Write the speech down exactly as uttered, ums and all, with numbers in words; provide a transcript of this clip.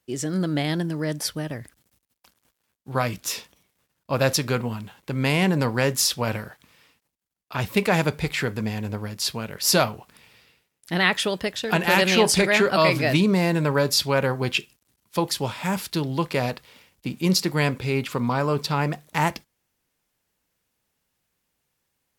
Isn't the man in the red sweater? Right. Oh, that's a good one. The man in the red sweater. I think I have a picture of the man in the red sweater. So, an actual picture? An actual picture okay, of good. the man in the red sweater, which folks will have to look at the Instagram page from Milo Time at